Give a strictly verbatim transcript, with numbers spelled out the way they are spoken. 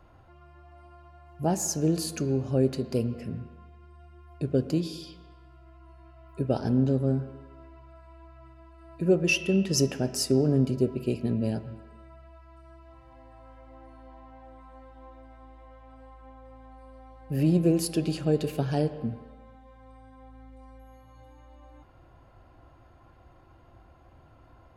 Was willst du heute denken? Über dich, über andere, über bestimmte Situationen, die dir begegnen werden. Wie willst du dich heute verhalten?